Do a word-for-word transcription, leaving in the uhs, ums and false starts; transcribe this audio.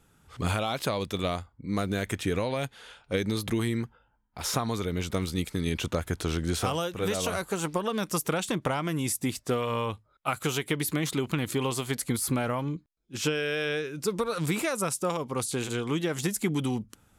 hrať, alebo teda mať nejaké tie role jedno s druhým a samozrejme, že tam vznikne niečo takéto, že kde sa ale predáva. Ale vieš čo, akože podľa mňa to strašne prámení z týchto, akože keby sme išli úplne filozofickým smerom, že to vychádza z toho proste, že ľudia vždycky budú